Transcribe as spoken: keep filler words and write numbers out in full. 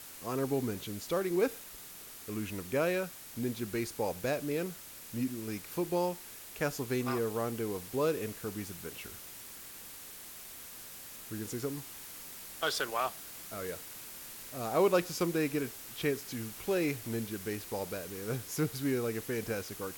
Honorable mentions, starting with Illusion of Gaia, Ninja Baseball Batman, Mutant League Football, Castlevania wow. Rondo of Blood, and Kirby's Adventure. Were you going to say something? I said wow. Oh, yeah. Uh, I would like to someday get a chance to play Ninja Baseball Batman. That seems to be like a fantastic arcade